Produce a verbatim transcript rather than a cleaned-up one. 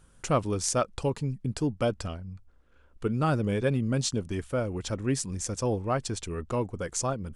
Travellers sat talking until bedtime, but neither made any mention of the affair which had recently set all Wrychester agog with excitement.